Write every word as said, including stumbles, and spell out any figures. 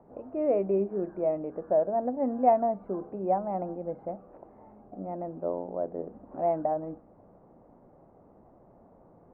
എനിക്ക് പേടിയായി ഷൂട്ട് ചെയ്യാൻ വേണ്ടിയിട്ട്. സാറ് നല്ല ഫ്രണ്ട്ലിയാണ്, ഷൂട്ട് ചെയ്യാൻ വേണമെങ്കിൽ. പക്ഷെ ഞാനെന്തോ അത് വേണ്ടാന്ന്